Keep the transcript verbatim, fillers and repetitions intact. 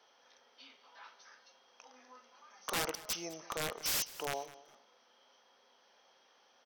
картинка что